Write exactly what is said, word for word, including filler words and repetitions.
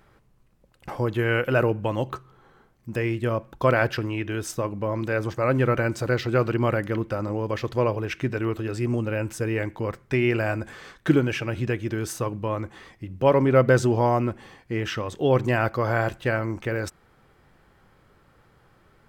hogy lerobbanok, de így a karácsonyi időszakban, de ez most már annyira rendszeres, hogy Adri ma reggel utána olvasott valahol, és kiderült, hogy az immunrendszer ilyenkor télen, különösen a hideg időszakban így baromira bezuhan, és az ornyák a hártyán keresztül